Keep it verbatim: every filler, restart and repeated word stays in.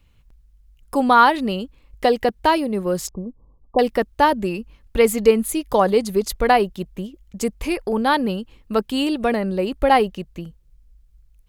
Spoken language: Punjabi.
ਕੁਮਾਰ ਨੇ ਕਲਕੱਤਾ ਯੂਨੀਵਰਸਿਟੀ, ਕਲਕੱਤਾ ਦੇ ਪ੍ਰੈਜ਼ੀਡੈਂਸੀ ਕਾਲਜ ਵਿੱਚ ਪੜ੍ਹਾਈ ਕੀਤੀ, ਜਿੱਥੇ ਉਨ੍ਹਾਂ ਨੇ ਵਕੀਲ ਬਣਨ ਲਈ ਪੜ੍ਹਾਈ ਕੀਤੀ।